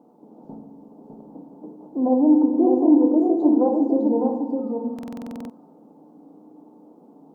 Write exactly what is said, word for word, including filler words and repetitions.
Новинки песен две тысячи двадцать один.